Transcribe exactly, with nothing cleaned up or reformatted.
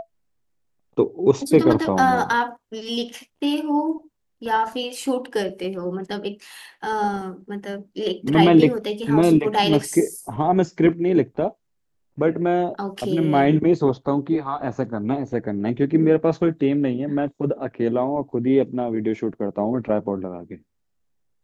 तो उससे अच्छा, तो करता मतलब अ, हूँ मैं। आप लिखते हो या फिर शूट करते हो? मतलब एक अ, मतलब एक मैं मैं राइटिंग लिख होता है कि हाँ मैं उसको लिख मैं डायरेक्ट। स्क्रि- हाँ, मैं स्क्रिप्ट नहीं लिखता, बट मैं ओके। अपने माइंड में ही सोचता हूँ कि हाँ ऐसा करना है, ऐसा करना है, क्योंकि मेरे पास कोई टीम नहीं है, मैं खुद अकेला हूँ और खुद ही अपना वीडियो शूट करता हूँ ट्राइपॉड लगा के।